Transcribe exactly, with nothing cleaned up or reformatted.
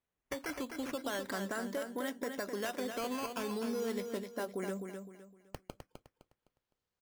Esto supuso para el cantante un espectacular retorno al mundo del espectáculo.